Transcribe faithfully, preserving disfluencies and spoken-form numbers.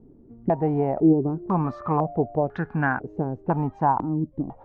Kada je u ovakvom sklopu početna sastavnica auto